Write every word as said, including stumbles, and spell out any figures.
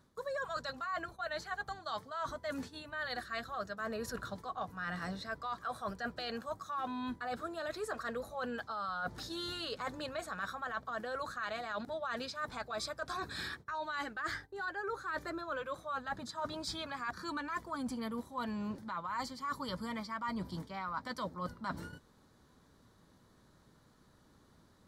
ก็ไม่ยอมออกจากบ้านทุกคนนะชาก็ต้องหลอกล่อเขาเต็มที่มากเลยนะคะเขาออกจากบ้านในที่สุดเขาก็ออกมานะคะชาก็เอาของจำเป็นพวกคอมอะไรพวกนี้แล้วที่สำคัญทุกคนเอ่อพี่แอดมินไม่สามารถเข้ามารับออเดอร์ลูกค้าได้แล้วเมื่อวานที่ชาแพ็คไว้ชาก็ต้องเอามาเห็นปะมีออเดอร์ลูกค้าเต็มไปหมดเลยทุกคนรับผิดชอบยิ่งชีพนะคะคือมันน่ากลัวจริงๆนะทุกคนแบบว่าชาคุยกับเพื่อนในชาบ้านอยู่กิ่งแก้วอะกระจกรถแบบ